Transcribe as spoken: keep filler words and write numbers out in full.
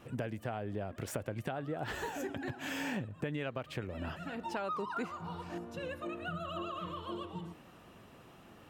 dall'Italia, prestata all'Italia, Daniela Barcellona. Ciao a tutti.